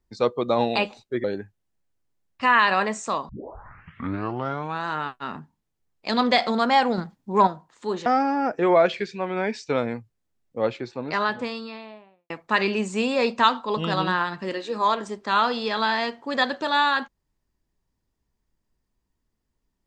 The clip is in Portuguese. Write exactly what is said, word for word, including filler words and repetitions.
Só pra eu dar um. É que, Pegar ele. cara, olha só. É o nome, de- o nome é Ron. Ron, fuja. Ah, eu acho que esse nome não é estranho. Eu acho que esse nome é Ela estranho. tem é, paralisia e tal, colocou ela Uhum. na, na cadeira de rodas e tal, e ela é cuidada pela